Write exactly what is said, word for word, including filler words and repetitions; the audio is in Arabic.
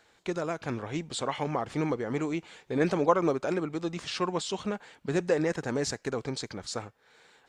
كده لا كان رهيب بصراحه، هم عارفين هم بيعملوا ايه، لان انت مجرد ما بتقلب البيضه دي في الشوربه السخنه بتبدا ان هي تتماسك كده وتمسك نفسها.